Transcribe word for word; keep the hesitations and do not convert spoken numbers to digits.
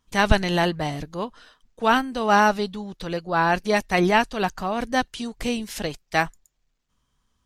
Stava nell'albergo quando ha veduto le guardie ha tagliato la corda più che in fretta.